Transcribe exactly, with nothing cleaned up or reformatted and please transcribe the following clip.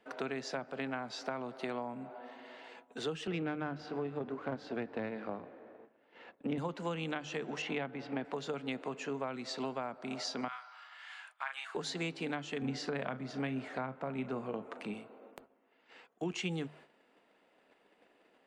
ktoré sa pre nás stalo telom, zošli na nás svojho Ducha Svätého. Nech otvorí naše uši, aby sme pozorne počúvali slová písma a nech osvieti naše mysle, aby sme ich chápali do hĺbky. Učiň